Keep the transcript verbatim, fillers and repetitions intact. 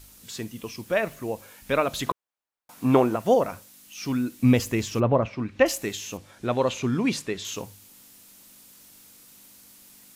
sentito superfluo, però la psicologia non lavora sul me stesso, lavora sul te stesso, lavora su lui stesso.